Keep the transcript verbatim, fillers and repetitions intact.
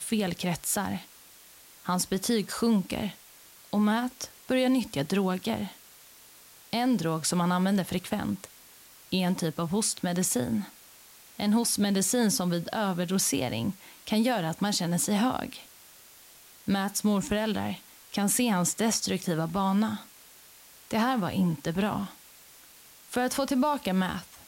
fel kretsar. Hans betyg sjunker och Matt börjar nyttja droger. En drog som han använder frekvent är en typ av hostmedicin. En hostmedicin som vid överdosering kan göra att man känner sig hög. Matts morföräldrar kan se hans destruktiva bana. Det här var inte bra. För att få tillbaka Matt